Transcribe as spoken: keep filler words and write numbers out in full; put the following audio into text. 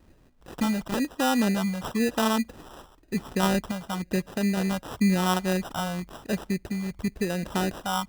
Meine Tochter, mein Name ist Lira. Ich leite seit Dezember letzten Jahres als S V P People and Culture